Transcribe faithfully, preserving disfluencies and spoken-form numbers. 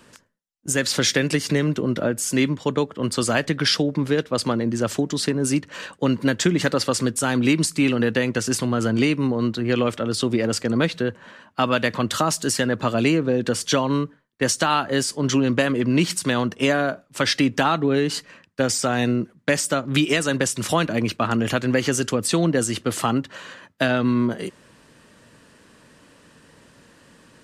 selbstverständlich nimmt und als Nebenprodukt und zur Seite geschoben wird, was man in dieser Fotoszene sieht. Und natürlich hat das was mit seinem Lebensstil und er denkt, das ist nun mal sein Leben und hier läuft alles so, wie er das gerne möchte. Aber der Kontrast ist ja eine Parallelwelt, dass John der Star ist und Julian Bam eben nichts mehr und er versteht dadurch, dass sein bester, wie er seinen besten Freund eigentlich behandelt hat, in welcher Situation der sich befand, ähm,